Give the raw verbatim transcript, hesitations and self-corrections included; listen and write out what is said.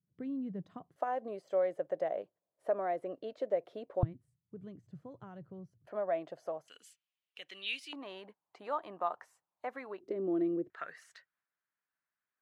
bringing you the top five news stories of the day, summarising each of their key points with links to full articles from a range of sources. Get the news you need to your inbox every weekday morning with Post.